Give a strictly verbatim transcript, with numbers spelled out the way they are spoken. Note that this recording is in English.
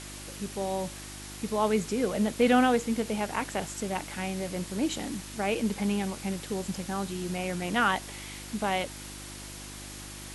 people people always do, and that they don't always think that they have access to that kind of information, right? And depending on what kind of tools and technology you may or may not, but